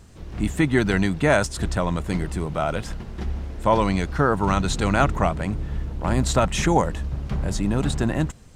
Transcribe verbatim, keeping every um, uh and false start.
He figured their new guests could tell him a thing or two about it. Following a curve around a stone outcropping, Ryan stopped short as he noticed an entrance.